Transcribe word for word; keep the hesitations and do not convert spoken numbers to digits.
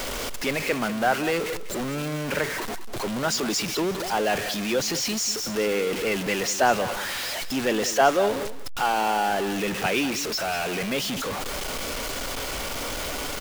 tiene que mandarle un como una solicitud a la arquidiócesis de, el, del estado y del estado al del país, o sea, al de México.